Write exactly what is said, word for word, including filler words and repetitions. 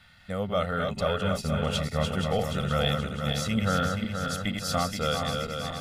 know about her intelligence and what she's gone through. Both are brilliant. Seeing her speak to Sansa